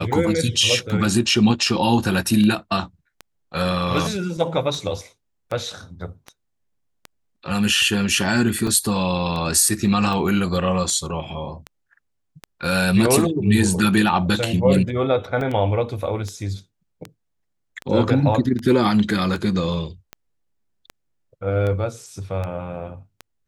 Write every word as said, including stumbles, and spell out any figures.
يا ماشي خلاص كوفازيتش تمام. كوفازيتش ماتش اه و30 لا. بس آه دي صفقه فاشله اصلا، فشخ بجد. انا مش مش عارف يا اسطى، السيتي مالها وايه اللي جرالها الصراحه. آه ماتيو نونيز بيقولوا ده بيلعب باك عشان يمين. جوارديولا اتخانق مع مراته في اول السيزون. هو فاكر كلام الحوار؟ كتير طلع عن ك- على كده اه. أه بس ف